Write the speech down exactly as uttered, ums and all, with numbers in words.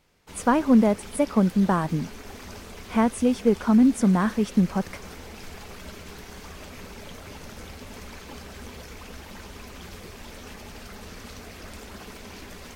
zweihundert Sekunden baden. Herzlich willkommen zum Nachrichtenpodcast.